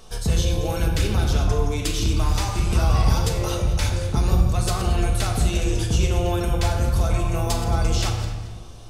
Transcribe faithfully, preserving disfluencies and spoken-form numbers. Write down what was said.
Said she wanna be my job, but really she my hobby, y'all. Uh, I'm a Vazan on the top tier. She don't wanna ride the car, you know I'm riding shop.